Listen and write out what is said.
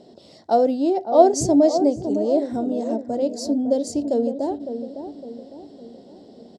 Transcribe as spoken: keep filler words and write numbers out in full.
और ये और समझने के लिए हम यहाँ पर एक सुंदर सी कविता